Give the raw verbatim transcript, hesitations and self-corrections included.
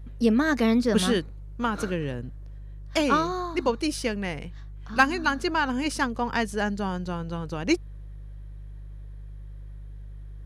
也骂感染者吗？不是骂这个人。哎、欸哦，你没地想呢？人迄人即马人迄相公爱滋安怎安怎安怎安怎你。